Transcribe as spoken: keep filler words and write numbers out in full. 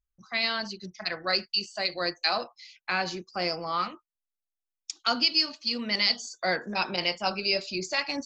crayons. You can try to write these sight words out as you play along. I'll give you a few minutes, or not minutes, I'll give you a few seconds